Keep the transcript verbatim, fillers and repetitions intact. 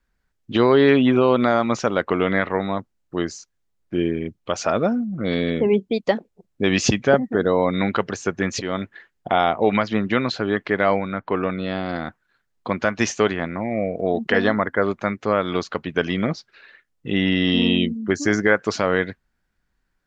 Yo he ido nada más a la colonia Roma, pues de pasada, eh, De visita. de visita, pero nunca presté atención a, o más bien yo no sabía que era una colonia con tanta historia, ¿no? O, o que haya Ujú, marcado tanto a los capitalinos y pues ujú. es grato saber